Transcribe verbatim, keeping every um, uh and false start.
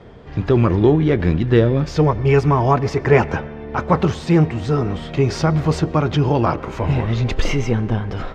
Então Marlowe e a gangue dela são a mesma ordem secreta. Há quatrocentos anos. Quem sabe você para de enrolar, por favor. É, a gente precisa ir andando.